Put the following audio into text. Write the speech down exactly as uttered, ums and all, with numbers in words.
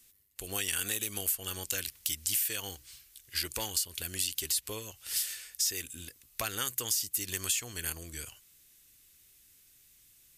Pour moi, il y a un élément fondamental qui est différent, je pense, entre la musique et le sport. C'est pas l'intensité de l'émotion, mais la longueur.